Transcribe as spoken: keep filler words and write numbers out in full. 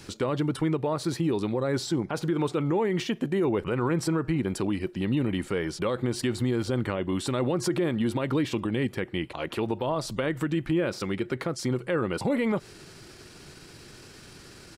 dodging between the boss's heels and what I assume has to be the most annoying shit to deal with, then rinse and repeat until we hit the immunity phase. Darkness gives me a Zenkai boost, and I once again use my Glacial Grenade technique. I kill the boss, bag for D P S, and we get the cutscene of Aramis wigging the